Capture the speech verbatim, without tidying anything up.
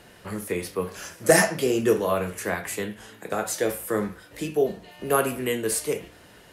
on Facebook. That gained a lot of traction. I got stuff from people not even in the state.